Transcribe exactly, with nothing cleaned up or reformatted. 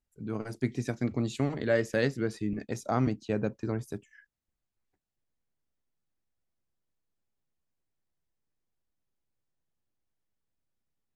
de respecter certaines conditions. Et la S A S, bah, c'est une S A, mais qui est adaptée dans les statuts.